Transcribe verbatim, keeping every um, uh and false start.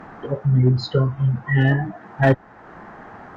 Of Maidstone in Anne Hathaway.